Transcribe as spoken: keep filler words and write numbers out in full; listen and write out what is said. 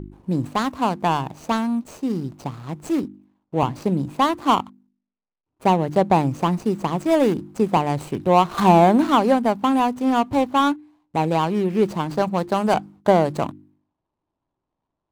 米沙头的香气杂记，我是米沙头。在我这本香气杂记里，记载了许多很好用的芳疗精油配方，来疗愈日常生活中的各种